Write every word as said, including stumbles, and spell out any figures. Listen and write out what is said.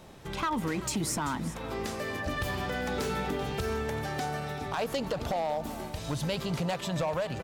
Calvary, Tucson. I think that Paul was making connections already.